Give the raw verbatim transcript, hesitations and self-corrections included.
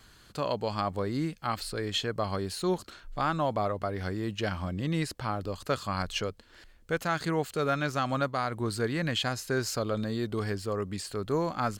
آب و هوایی، افزایش بهای سوخت و نابرابری‌های جهانی نیز پرداخته خواهد شد. به تأخیر افتادن زمان برگزاری نشست سالانه دو هزار و بیست و دو از